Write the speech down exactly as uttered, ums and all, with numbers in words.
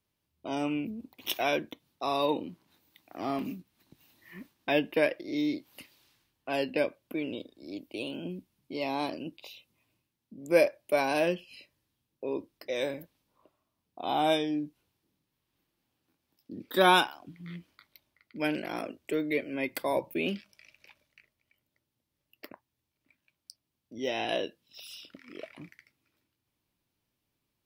Um, that's all. Um, I just eat. I just finish eating lunch, breakfast. Okay. I just went out to get my coffee. Yes. Yeah.